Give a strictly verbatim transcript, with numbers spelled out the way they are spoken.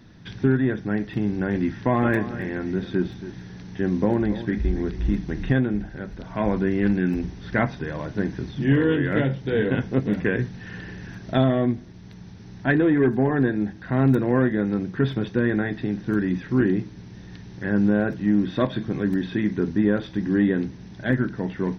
thirtieth, nineteen ninety-five, and this is Jim Boning speaking with Keith McKinnon at the Holiday Inn in Scottsdale, I think. That's You're in Scottsdale. Okay. Um, I know you were born in Condon, Oregon on Christmas Day in nineteen thirty-three, and that you subsequently received a B S degree in agricultural